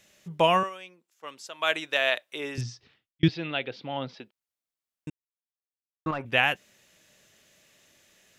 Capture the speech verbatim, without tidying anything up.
borrowing from somebody that is using like a small institution like that